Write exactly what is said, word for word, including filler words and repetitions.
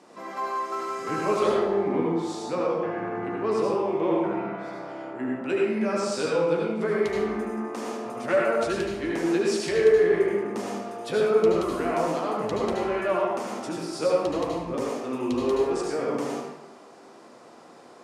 It was almost love, it was almost. We played ourselves in vain. I'm trying to hear this game. Turn around, I'm holding on to someone, but the love is gone.